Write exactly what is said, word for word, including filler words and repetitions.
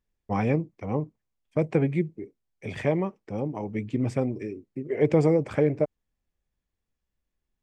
معين، تمام. فانت بتجيب الخامه، تمام، او بتجيب مثلا، انت مثلا تخيل انت